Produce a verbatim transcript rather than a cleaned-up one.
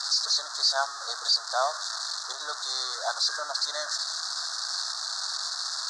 situaciones que se han eh, presentado es lo que a nosotros nos tiene